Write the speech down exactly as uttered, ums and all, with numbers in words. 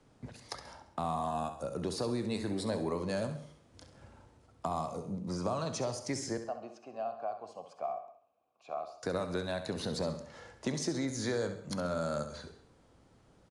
A dosahují v nich různé úrovně. A z valné části je tam vždycky nějaká jako snobská část, která jde nějakým způsobem. Tím chci říct, že